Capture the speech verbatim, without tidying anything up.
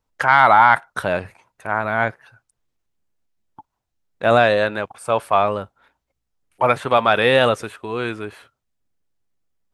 Caraca, caraca. Ela é, né? O pessoal fala. Guarda-chuva amarela, essas coisas.